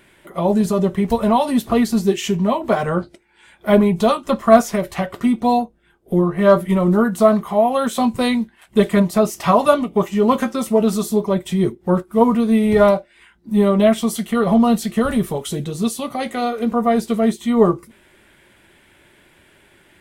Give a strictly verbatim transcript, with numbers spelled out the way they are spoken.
all these other people, and all these places that should know better. I mean, don't the press have tech people or have, you know, nerds on call or something that can just tell them, well, can you look at this? What does this look like to you? Or go to the, uh, you know, national security, Homeland Security folks, say, does this look like an improvised device to you? Or